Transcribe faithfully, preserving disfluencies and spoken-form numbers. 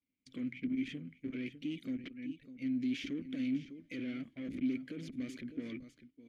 contribution were a key component in the Showtime era of Lakers basketball.